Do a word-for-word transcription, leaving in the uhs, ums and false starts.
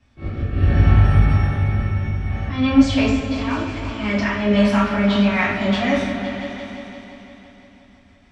My name is Tracy Chow, and I am a software engineer at Pinterest.